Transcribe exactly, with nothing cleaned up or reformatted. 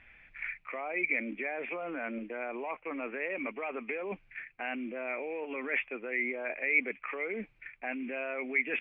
Craig and Jaslyn and uh, Lachlan are there, my brother Bill, and uh, all the rest of the uh, Ebert crew. And uh, we just